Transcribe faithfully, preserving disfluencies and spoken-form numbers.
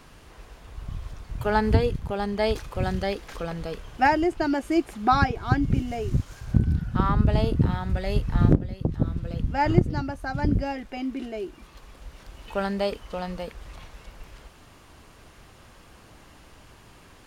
குழந்தை குழந்தை குழந்தை குழந்தை. Where is number six? Boy, ஆண் பிள்ளை. ஆம்பளை ஆம்பளை ஆம்பளை ஆம்பளை. Where is number seven? Girl, பெண் பிள்ளை. குழந்தை குழந்தை.